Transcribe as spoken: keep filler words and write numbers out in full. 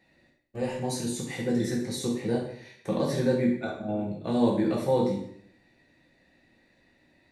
رايح مصر الصبح بدري ستة الصبح ده. فالقطر ده بيبقى اه بيبقى فاضي.